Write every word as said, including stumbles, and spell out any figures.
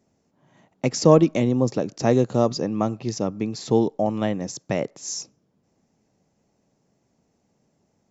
Exotic animals like tiger cubs and monkeys are being sold online as pets